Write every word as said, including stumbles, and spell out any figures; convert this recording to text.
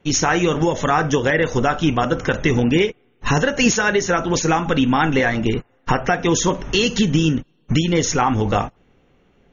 ईसाई और वो अफराद जो गैर खुदा की इबादत करते होंगे हजरत ईसा अलैहिस्सलाम पर ईमान ले आएंगे, हत्ता कि उस वक्त एक ही दीन दीन इस्लाम होगा।